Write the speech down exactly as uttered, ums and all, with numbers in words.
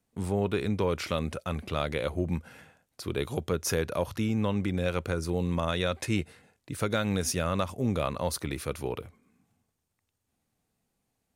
wurde in Deutschland Anklage erhoben. Zu der Gruppe zählt auch die non-binäre Person Maja T., die vergangenes Jahr nach Ungarn ausgeliefert wurde.